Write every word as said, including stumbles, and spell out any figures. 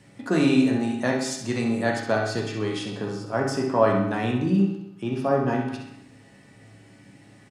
Typically in the X, getting the X back situation, because I'd say probably ninety, eighty-five, ninety percent